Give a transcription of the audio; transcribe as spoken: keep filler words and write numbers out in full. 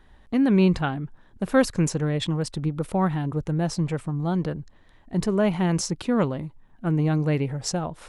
In the meantime, the first consideration was to be beforehand with the messenger from London, and to lay hands securely on the young lady herself.